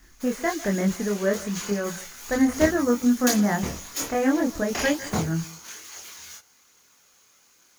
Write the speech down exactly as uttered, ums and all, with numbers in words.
He sent them into the woods and fields, but instead of looking for a nest, they only played tricks on them.